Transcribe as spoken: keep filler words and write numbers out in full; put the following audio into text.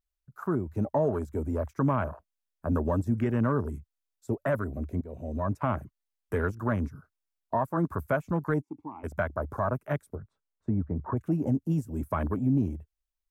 The crew can always go the extra mile, and the ones who get in early so everyone can go home on time. There's Grainger, offering professional-grade supplies backed by product experts so you can quickly and easily find what you need.